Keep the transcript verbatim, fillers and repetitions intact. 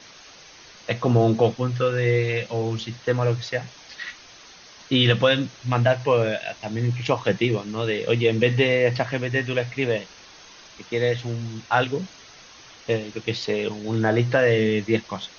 es como un conjunto de o un sistema o lo que sea. Y le pueden mandar pues también incluso objetivos, ¿no? De, oye, en vez de ChatGPT tú le escribes que quieres un algo, eh, yo qué sé, una lista de diez cosas.